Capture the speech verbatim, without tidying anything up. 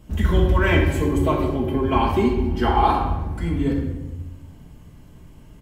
Tutti i componenti sono stati controllati già, quindi